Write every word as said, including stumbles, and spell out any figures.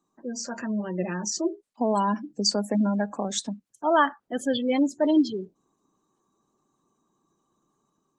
Eu sou a Camila Graço. Olá, eu sou a Fernanda Costa. Olá, eu sou a Juliana Sparandil.